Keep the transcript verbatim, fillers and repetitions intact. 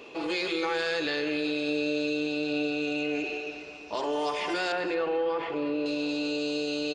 العالمين الرحمن الرحيم